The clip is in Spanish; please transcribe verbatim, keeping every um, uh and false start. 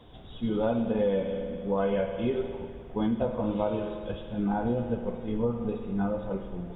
ciudad de Guayaquil cuenta con varios escenarios deportivos destinados al fútbol.